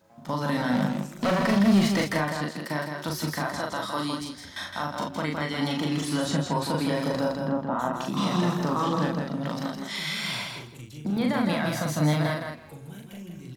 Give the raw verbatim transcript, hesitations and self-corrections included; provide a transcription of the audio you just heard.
Pozrieť. Lebo keď vidíš tie káče, proste káčatá chodiť a po prípade niekedy už začne pôsobiť aj do párky, tak to už je potom hrozné. Nedá mi, aby som sa nevrátil.